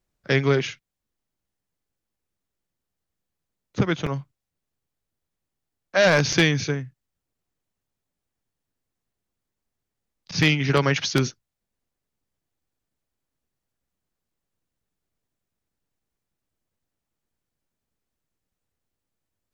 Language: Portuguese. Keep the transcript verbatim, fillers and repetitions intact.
Em inglês. Sabia disso ou não? É, sim, sim. Sim, geralmente precisa.